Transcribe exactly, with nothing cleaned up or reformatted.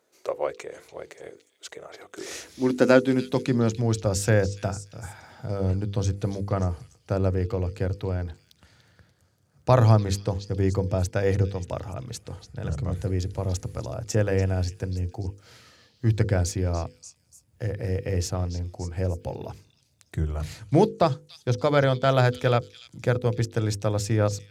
Tämä on vaikea, vaikea skenaario kyllä. Mutta täytyy nyt toki myös muistaa se, että äh, nyt on sitten mukana tällä viikolla kiertueen parhaimmisto ja viikon päästä ehdoton parhaimmisto. neljäkymmentäviisi parasta pelaajaa. Siellä ei enää sitten niin kuin yhtäkään sijaa ei, ei, ei saa niin kuin helpolla. Kyllä. Mutta jos kaveri on tällä hetkellä kiertueen pistelistalla sijas